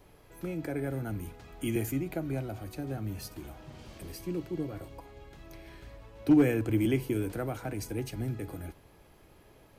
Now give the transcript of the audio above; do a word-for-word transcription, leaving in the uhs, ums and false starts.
Me encargaron a mí y decidí cambiar la fachada a mi estilo, el estilo puro barroco. Tuve el privilegio de trabajar estrechamente con él.